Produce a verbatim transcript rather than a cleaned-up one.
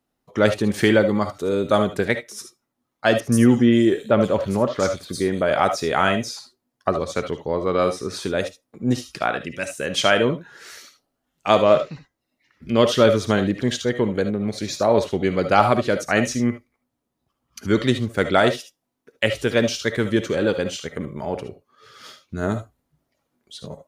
gleich den Fehler gemacht, äh, damit direkt als Newbie damit auf die Nordschleife zu gehen bei A C eins, also Assetto Corsa. Das ist vielleicht nicht gerade die beste Entscheidung, aber Nordschleife ist meine Lieblingsstrecke und wenn, dann muss ich es da ausprobieren, weil da habe ich als einzigen wirklichen Vergleich echte Rennstrecke, virtuelle Rennstrecke mit dem Auto. Ne? So.